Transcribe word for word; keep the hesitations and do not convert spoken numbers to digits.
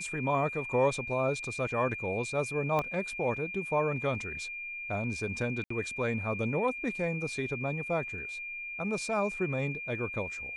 This remark, of course, applies to such articles as were not exported to foreign countries, and is intended to explain how the North became the seat of manufactures, and the South remained agricultural.